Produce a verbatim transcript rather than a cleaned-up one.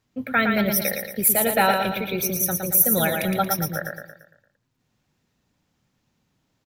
Prime Minister, he set about introducing something similar in Luxembourg.